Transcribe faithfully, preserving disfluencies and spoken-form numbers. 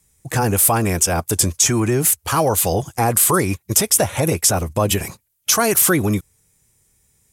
kind of finance app that's intuitive, powerful, ad-free, and takes the headaches out of budgeting. Try it free when you